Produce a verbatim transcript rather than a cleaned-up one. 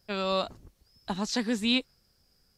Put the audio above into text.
Oh, faccia così.